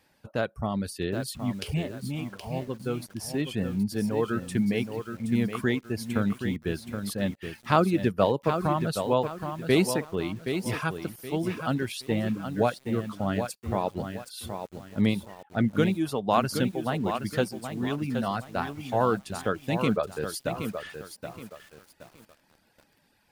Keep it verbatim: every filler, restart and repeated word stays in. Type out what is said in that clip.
that promise is that promise you can't is, make you can't all of those decisions in order to make order to you know, create this turnkey business. And how do you develop a promise? Well, basically, you have to fully understand what your client's problem is. I mean, I'm going to use a lot of simple language because it's really not that hard to start thinking about this stuff.